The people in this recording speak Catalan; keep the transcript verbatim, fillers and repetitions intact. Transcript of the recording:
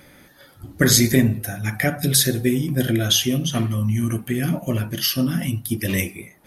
Presidenta: la cap del Servei de Relacions amb la Unió Europea o la persona en qui delegue.